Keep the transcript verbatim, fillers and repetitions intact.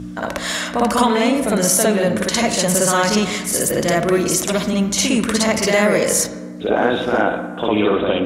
Bob Comley from the Solent Protection Society says the debris is threatening two protected areas. So as that polyurethane